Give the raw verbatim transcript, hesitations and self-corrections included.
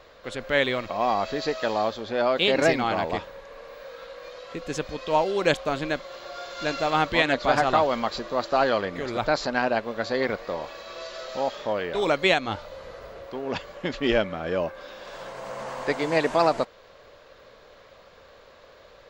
kun se peili on. Aa, fysiikalla osui siihen oikein renkaalla. Sitten se putoaa uudestaan sinne, lentää vähän pienempään vähän salaa. Kauemmaksi tuosta ajolinjasta. Kyllä. Tässä nähdään kuinka se irtoaa. Ohoja. Tuulen viemään. Tuulen viemään, joo. Teki mieli palata